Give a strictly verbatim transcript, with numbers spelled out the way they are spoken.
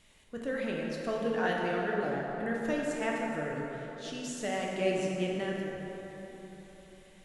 With her hands folded idly on her lap and her face half averted, she sat gazing at nothing.